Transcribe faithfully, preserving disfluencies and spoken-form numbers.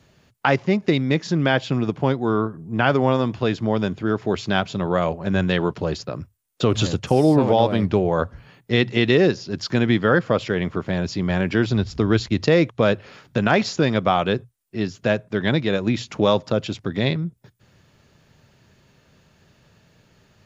I think they mix and match them to the point where neither one of them plays more than three or four snaps in a row, and then they replace them. So it's just it's a total so revolving annoying. door. It It is. It's going to be very frustrating for fantasy managers, and it's the risk you take. But the nice thing about it is that they're going to get at least twelve touches per game.